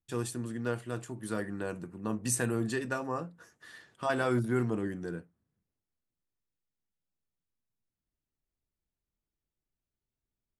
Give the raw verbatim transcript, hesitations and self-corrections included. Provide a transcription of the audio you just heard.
çalıştığımız günler falan çok güzel günlerdi. Bundan bir sene önceydi ama hala özlüyorum ben o günleri.